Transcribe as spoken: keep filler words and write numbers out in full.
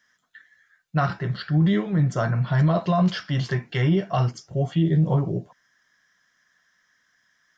Nach dem Studium in seinem Heimatland spielte Gay als Profi in Europa.